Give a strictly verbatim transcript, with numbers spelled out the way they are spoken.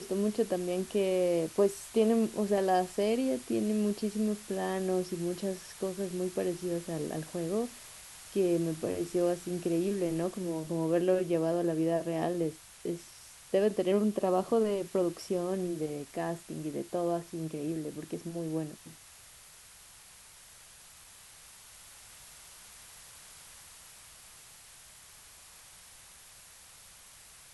gustó mucho también que pues tiene, o sea, la serie tiene muchísimos planos y muchas cosas muy parecidas al, al juego que me pareció así increíble, ¿no? Como, como verlo llevado a la vida real, es, es, deben tener un trabajo de producción y de casting y de todo así increíble porque es muy bueno.